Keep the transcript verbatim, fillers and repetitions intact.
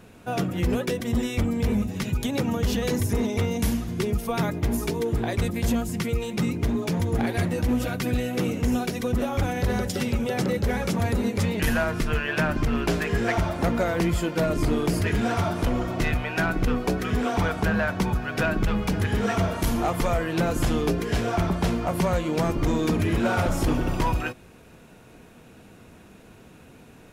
You know they believe me. Guinea motions in fact, I did be chance if you need it. I got the push out to limit. Nothing go down my energy. Me and the grind for living. Relax, so relax, so six six. I carry shoulder so six six. Eminato, Blue Bella, Obrigado, six six. How far relax, so how far you want go relax, so